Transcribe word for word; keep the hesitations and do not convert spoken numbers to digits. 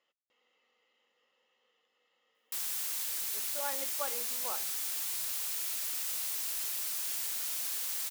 Сексуальный парень два.